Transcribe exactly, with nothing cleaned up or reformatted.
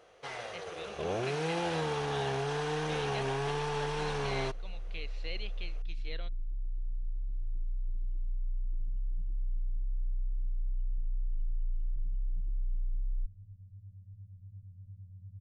estuvieron como que eh, como que series que quisieron